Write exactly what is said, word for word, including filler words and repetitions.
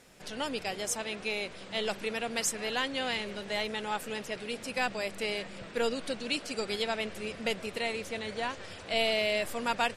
Gastronómica. Ya saben que en los primeros meses del año, en donde hay menos afluencia turística, pues este producto turístico que lleva veinte, veintitrés ediciones ya, eh, forma parte